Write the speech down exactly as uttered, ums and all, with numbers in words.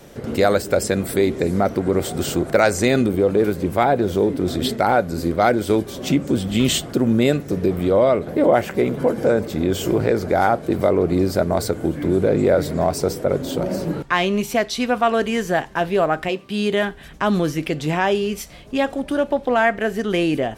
que ela está sendo feita em Mato Grosso do Sul, trazendo violeiros de vários outros estados e vários outros tipos de instrumento de viola, eu acho que é importante. Isso resgata e valoriza a nossa cultura e as nossas tradições. A iniciativa valoriza a viola caipira, a música de raiz e a cultura popular brasileira,